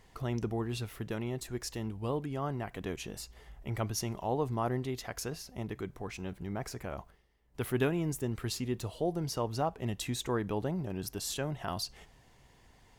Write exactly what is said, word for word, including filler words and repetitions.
claimed the borders of Fredonia to extend well beyond Nacogdoches, encompassing all of modern-day Texas and a good portion of New Mexico. The Fredonians then proceeded to hold themselves up in a two-story building known as the Stone House,